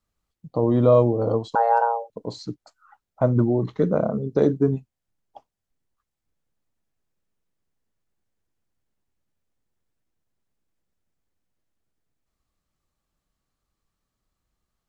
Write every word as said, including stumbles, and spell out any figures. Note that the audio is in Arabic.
طويلة و- وقصيرة ومتوسط، هاند بول كده يعني. انت ايه الدنيا؟